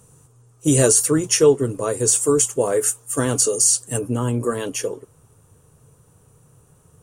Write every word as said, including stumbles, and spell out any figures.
He has three children by his first wife, Frances, and nine grandchildren.